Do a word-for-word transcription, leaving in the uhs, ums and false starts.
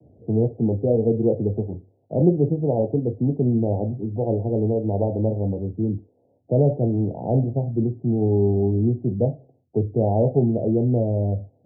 في نفس المنطقه لغايه دلوقتي بشوفهم. انا مش بشوفهم على طول، بس ممكن عديت اسبوع ولا حاجه اللي نقعد مع بعض مره مرتين. فانا كان عندي صاحبي اللي اسمه يوسف ده، كنت عارفه من ايام